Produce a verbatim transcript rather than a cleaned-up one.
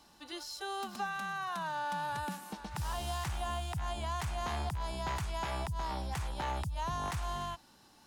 de chuva. Ai, ai, ai, ai, ai, ai, ai, ai, ai, ai, ai, ai.